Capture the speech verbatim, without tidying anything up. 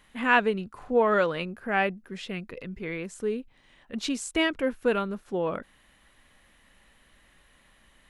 "Have any quarreling," cried Grushenka imperiously, and she stamped her foot on the floor.